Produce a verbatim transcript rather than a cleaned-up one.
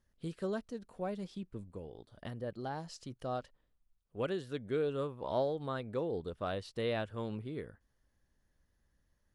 He collected quite a heap of gold, and at last he thought, "What is the good of all my gold if I stay at home here?"